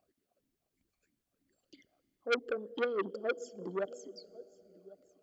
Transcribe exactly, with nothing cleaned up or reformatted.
Open A двадцать двадцать